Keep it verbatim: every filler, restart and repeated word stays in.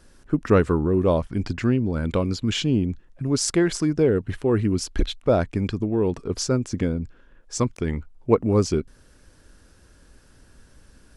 Hoopdriver rode off into dreamland on his machine and was scarcely there before he was pitched back into the world of sense again. Something. What was it?